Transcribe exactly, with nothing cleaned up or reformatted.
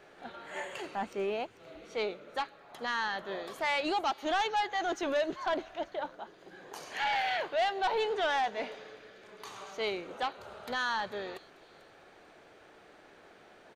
다시 시작. 하나 둘 셋. 이거 봐, 드라이브 할 때도 지금 왼발이 끌려가. 왼발 힘 줘야 돼. 시작. 하나 둘